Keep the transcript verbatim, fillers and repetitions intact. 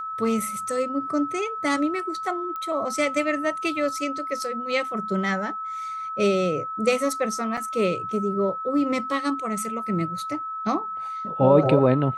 Pues estoy muy contenta, a mí me gusta mucho, o sea, de verdad que yo siento que soy muy afortunada, eh, de esas personas que que digo: "Uy, me pagan por hacer lo que me gusta", ¿no? Ay, qué O bueno.